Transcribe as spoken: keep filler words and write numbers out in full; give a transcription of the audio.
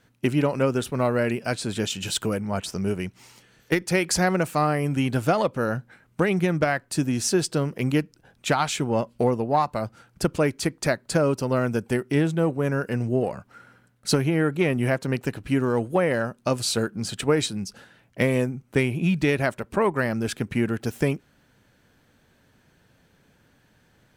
if you don't know this one already, I suggest you just go ahead and watch the movie. It takes having to find the developer, bring him back to the system, and get Joshua, or the Wappa, to play tic-tac-toe to learn that there is no winner in war. So here again, you have to make the computer aware of certain situations. And they, he did have to program this computer to think